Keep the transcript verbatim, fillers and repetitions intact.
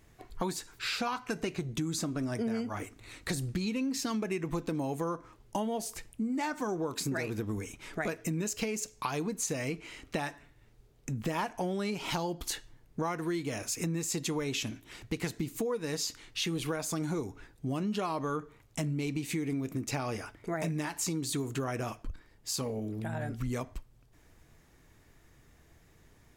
I was shocked that they could do something like mm-hmm. that right. Because beating somebody to put them over almost never works in right. W W E. Right. But in this case, I would say that that only helped Rodriguez in this situation. Because before this, she was wrestling who? One jobber and maybe feuding with Natalya. Right. And that seems to have dried up. So, yup.